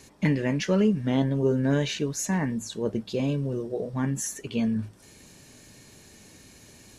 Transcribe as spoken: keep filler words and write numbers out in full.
And eventually men will nourish your sands, where the game will once again.